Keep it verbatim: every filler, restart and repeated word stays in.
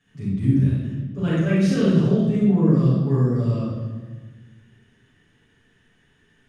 They do that. But, like like you said, like, the whole thing where, uh where, uh